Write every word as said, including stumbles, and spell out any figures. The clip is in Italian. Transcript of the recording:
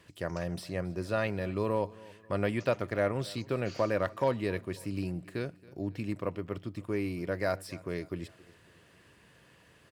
si chiama M C M Design, e loro mi hanno aiutato a creare un sito nel quale raccogliere questi link utili proprio per tutti quei ragazzi, que- quegli